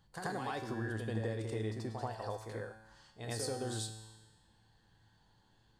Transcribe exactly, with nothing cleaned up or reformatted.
kind of my career has been dedicated to plant healthcare. And so there's